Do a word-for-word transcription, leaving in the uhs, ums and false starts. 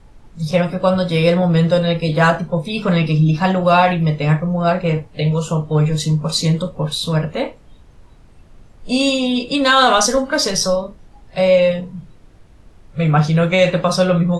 Dijeron que cuando llegue el momento en el que ya tipo fijo, en el que elija el lugar y me tenga que mudar, que tengo su apoyo cien por ciento por suerte. Y, y nada, va a ser un proceso. Eh, me imagino que te pasó lo mismo